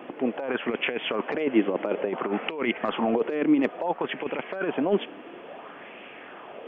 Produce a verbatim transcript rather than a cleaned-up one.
puntare sull'accesso al credito da parte dei produttori, ma sul lungo termine poco si potrà fare se non si